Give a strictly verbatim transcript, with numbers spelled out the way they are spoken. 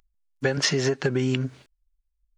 Ben sizi tabiiyim.